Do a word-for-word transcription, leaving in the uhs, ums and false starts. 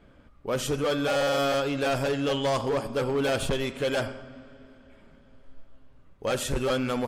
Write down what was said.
وأشهد أن لا إله إلا الله وحده لا شريك له، وأشهد أن